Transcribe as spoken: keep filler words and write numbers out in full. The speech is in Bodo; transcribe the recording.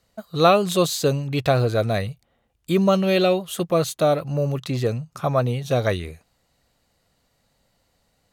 लाल ज'सजों दिथाहोजानाय, इम्मानुएलआव सुपारस्टार ममूटीजों खामानि जागायो।